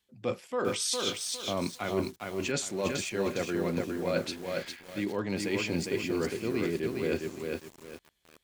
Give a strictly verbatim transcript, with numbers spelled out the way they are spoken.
But first, but first um, I would I would just love just to share with everyone, everyone what, what the organizations that you're affiliated with, with